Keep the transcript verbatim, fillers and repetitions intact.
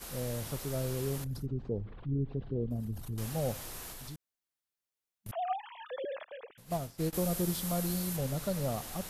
えー、殺害を容認するということなんですけれども、まあ、正当な取り締まりも中にはあっ